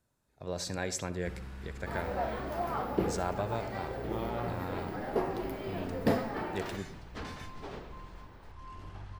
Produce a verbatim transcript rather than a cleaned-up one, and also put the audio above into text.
A vlastne na Islande je jak taká zábava a, a je tu